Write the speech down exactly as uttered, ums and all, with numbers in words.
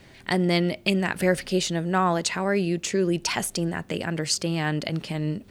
And then in that verification of knowledge, how are you truly testing that they understand and can